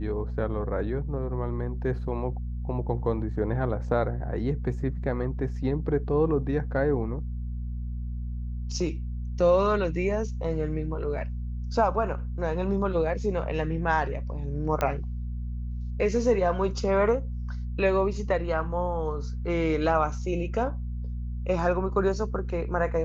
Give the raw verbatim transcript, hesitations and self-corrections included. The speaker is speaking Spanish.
O sea, los rayos normalmente somos como con condiciones al azar. Ahí específicamente siempre todos los días cae uno. Sí, todos los días en el mismo lugar. O sea, bueno, no en el mismo lugar, sino en la misma área, pues en el mismo rango. Eso sería muy chévere. Luego visitaríamos eh, la basílica. Es algo muy curioso porque Maracay